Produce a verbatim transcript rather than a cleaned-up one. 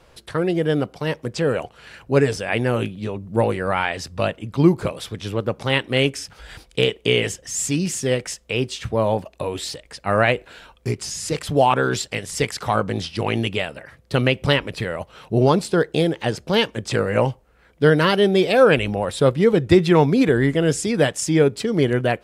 turning it into plant material. What is it? I know you'll roll your eyes, but glucose, which is what the plant makes, it is C six H twelve O six, all right? It's six waters and six carbons joined together to make plant material. Well, once they're in as plant material, they're not in the air anymore. So if you have a digital meter, you're going to see that C O two meter, that